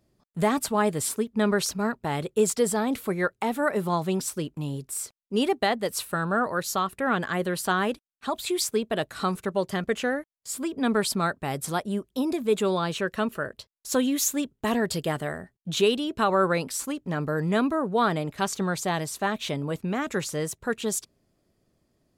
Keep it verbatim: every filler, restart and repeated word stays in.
That's why the Sleep Number Smart Bed is designed for your ever-evolving sleep needs. Need a bed that's firmer or softer on either side? Helps you sleep at a comfortable temperature? Sleep Number Smart Beds let you individualize your comfort, so you sleep better together. J D Power ranks Sleep Number number one in customer satisfaction with mattresses purchased